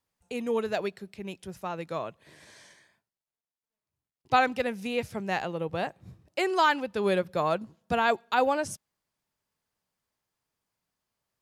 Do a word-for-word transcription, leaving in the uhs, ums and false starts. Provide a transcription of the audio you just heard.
in order that we could connect with Father God. But I'm going to veer from that a little bit, in line with the Word of God, but I, I want to